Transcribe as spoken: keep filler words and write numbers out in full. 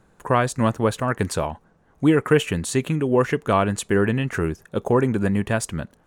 Christ, Northwest Arkansas. We are Christians seeking to worship God in spirit and in truth, according to the New Testament.